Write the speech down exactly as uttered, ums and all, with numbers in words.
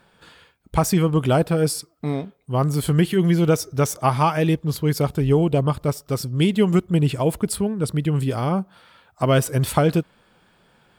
passiver Begleiter ist, mhm. waren sie für mich irgendwie so das, das Aha-Erlebnis, wo ich sagte, jo, da macht das, das Medium wird mir nicht aufgezwungen, das Medium V R, aber es entfaltet